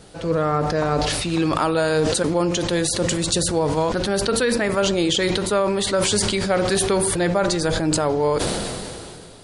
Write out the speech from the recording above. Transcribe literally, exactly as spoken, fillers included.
Teatr, film, ale co łączy, to jest oczywiście słowo. Natomiast to, co jest najważniejsze i to, co myślę wszystkich artystów najbardziej zachęcało,